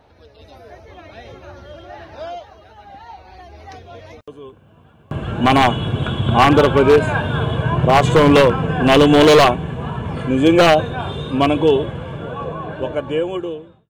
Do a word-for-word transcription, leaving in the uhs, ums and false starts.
మన ఆంధ్రప్రదేశ్ రాష్ట్రంలో నలుమూలల నిజంగా మనకు ఒక దేవుడు